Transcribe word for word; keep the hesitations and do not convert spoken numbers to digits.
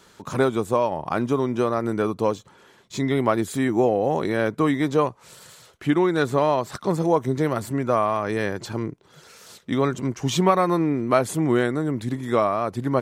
가려져서 안전운전하는데도 더 신경이 많이 쓰이고, 예, 또 이게 저 비로 인해서 사건 사고가 굉장히 많습니다. 예, 참 이거를 좀 조심하라는 말씀 외에는 좀 드리기가 드릴 말